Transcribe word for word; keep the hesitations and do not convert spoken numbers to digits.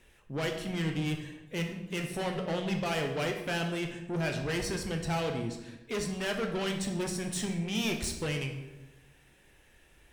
white community in, informed only by a white family who has racist mentalities is never going to listen to me explaining